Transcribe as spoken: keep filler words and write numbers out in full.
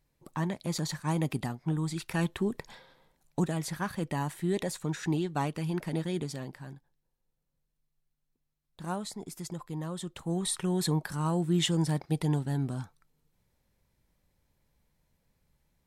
ob Anna es aus reiner Gedankenlosigkeit tut oder als Rache dafür, dass von Schnee weiterhin keine Rede sein kann. Draußen ist es noch genauso trostlos und grau wie schon seit Mitte November.